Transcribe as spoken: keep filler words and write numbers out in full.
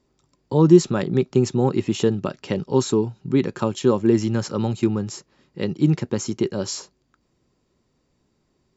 all this might make things more efficient but can also breed A culture of laziness among humans and incapacitate us